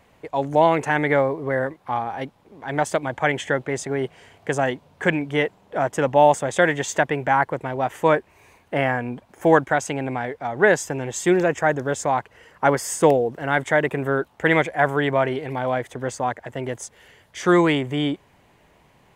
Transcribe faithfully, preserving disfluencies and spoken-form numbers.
A long time ago where uh, I, I messed up my putting stroke basically because I couldn't get uh, to the ball, so I started just stepping back with my left foot and forward pressing into my uh, wrist, and then as soon as I tried the wrist lock, I was sold. And I've tried to convert pretty much everybody in my life to wrist lock. I think it's truly the